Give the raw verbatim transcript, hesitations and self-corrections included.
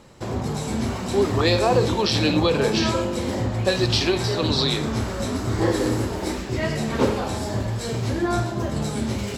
ur bɣiɣ ara ad gucclen warrac ad ǧǧlent temẓiyin.